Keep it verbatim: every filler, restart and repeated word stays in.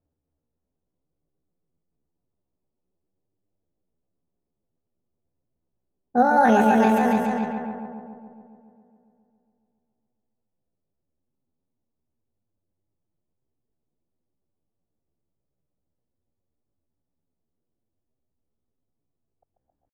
Oh, ya sé, ya sé, ya sé.